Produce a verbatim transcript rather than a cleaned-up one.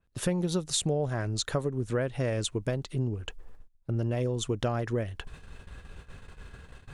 The fingers of the small hands, covered with red hairs, were bent inward, and the nails were dyed red.